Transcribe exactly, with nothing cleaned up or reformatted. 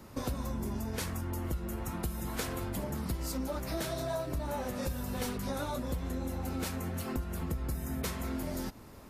Semua kerana dirimu.